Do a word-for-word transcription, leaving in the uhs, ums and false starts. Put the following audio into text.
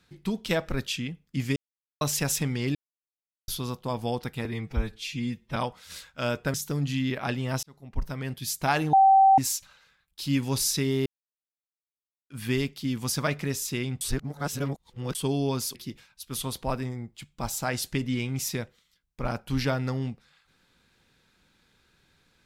que tu quer pra ti e ver se ela se assemelha às pessoas à tua volta querem pra ti e tal. Uh, também questão de alinhar seu comportamento, estar em lugares que você vê que você vai crescer em com pessoas, que as pessoas podem tipo, passar experiência pra tu já não